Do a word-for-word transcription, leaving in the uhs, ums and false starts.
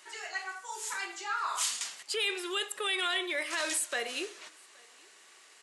Do it like a full-time job. James, what's going on in your house, buddy?